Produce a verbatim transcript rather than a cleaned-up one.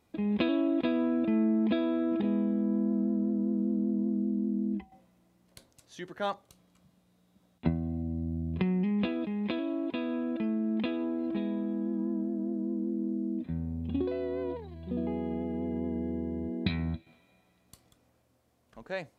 Super comp. Okay,